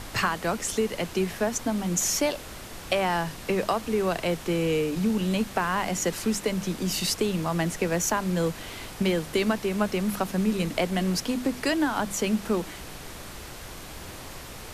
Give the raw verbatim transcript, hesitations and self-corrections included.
paradoks lidt, at det er først, når man selv er, øh, oplever, at øh, julen ikke bare er sat fuldstændig i system, og man skal være sammen med, med dem og dem og dem fra familien, at man måske begynder at tænke på,